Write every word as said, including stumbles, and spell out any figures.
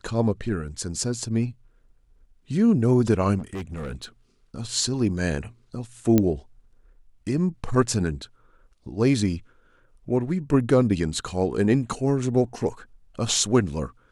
calm appearance and says to me, "You know that I'm ignorant, a silly man, a fool, impertinent, lazy, what we Burgundians call an incorrigible crook, a swindler,